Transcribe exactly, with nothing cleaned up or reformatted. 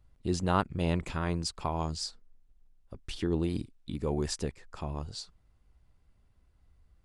is not mankind's cause a purely egoistic cause?